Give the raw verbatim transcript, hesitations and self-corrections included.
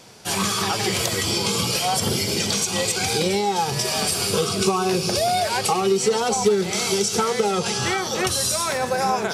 Yeah. Nice flying. Oh, these faster. Nice combo.